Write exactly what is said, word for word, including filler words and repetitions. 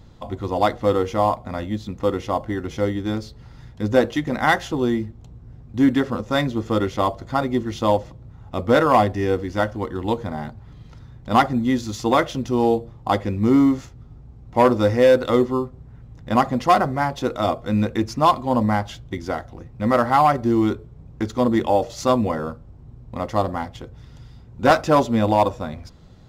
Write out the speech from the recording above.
because I like Photoshop and I use some Photoshop here to show you this, is that you can actually do different things with Photoshop to kind of give yourself a better idea of exactly what you're looking at. And I can use the selection tool, I can move part of the head over, and I can try to match it up, and it's not going to match exactly. No matter how I do it, it's going to be off somewhere when I try to match it. That tells me a lot of things.